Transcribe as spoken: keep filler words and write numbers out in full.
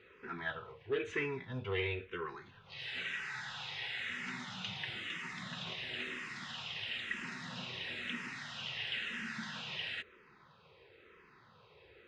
a matter of rinsing and draining thoroughly.